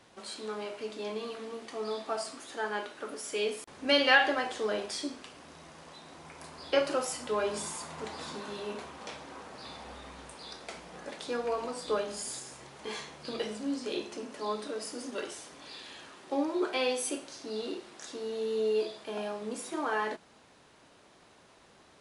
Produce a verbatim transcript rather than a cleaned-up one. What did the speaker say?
Não ia peguinha nenhuma, então não posso mostrar nada pra vocês. Melhor demaquilante. Eu trouxe dois, porque... Porque eu amo os dois do mesmo jeito, então eu trouxe os dois. Um é esse aqui, que é um micelar.